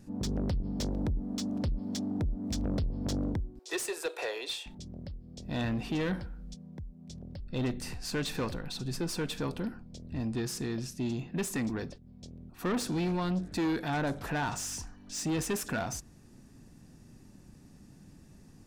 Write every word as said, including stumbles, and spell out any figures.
This is the page, and here edit search filter. So this is search filter, and this is the listing grid. First, we want to add a class, C S S class.